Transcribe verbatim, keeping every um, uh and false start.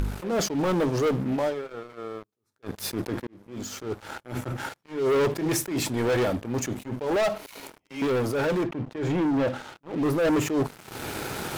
Наш у мене вже має, так сказати, такий більш оптимістичний варіант, тому що купола і взагалі тут тяжіння, ну, ми знаємо, що